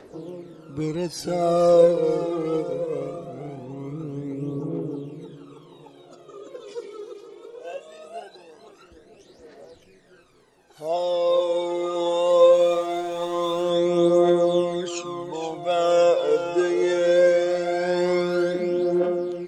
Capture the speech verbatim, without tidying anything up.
برسالة